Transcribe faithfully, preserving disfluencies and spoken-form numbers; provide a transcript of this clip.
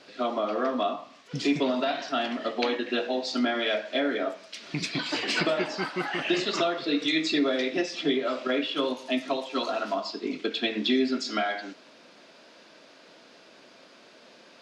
Homa aroma. People in that time avoided the whole Samaria area. But this was largely due to a history of racial and cultural animosity between Jews and Samaritans.